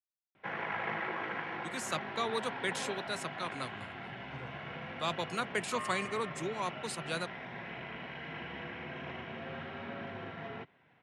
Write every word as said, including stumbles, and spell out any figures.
क्योंकि सबका वो जो पेट शो होता है, सबका अपना-अपना होता है। तो आप अपना पेट शो फाइंड करो जो आपको सबसे ज़्यादा